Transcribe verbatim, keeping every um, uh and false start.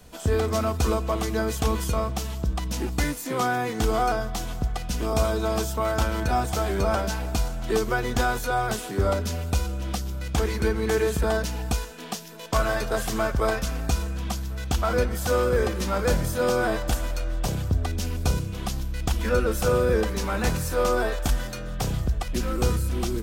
She gonna pull up on me, then we smoke some. You pretty when you are. Your eyes are smiling, that's why you are. Your body dance like she are. Pretty baby, know this side. All night, that's my pipe. My baby so heavy, my baby so wet. You look so heavy, my neck is so wet. You look so heavy.